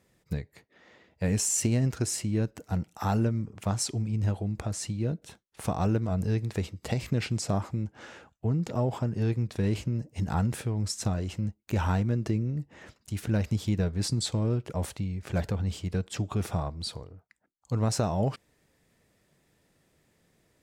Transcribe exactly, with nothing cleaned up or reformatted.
Nick. Er ist sehr interessiert an allem, was um ihn herum passiert, vor allem an irgendwelchen technischen Sachen und auch an irgendwelchen, in Anführungszeichen, geheimen Dingen, die vielleicht nicht jeder wissen soll, auf die vielleicht auch nicht jeder Zugriff haben soll. Und was er auch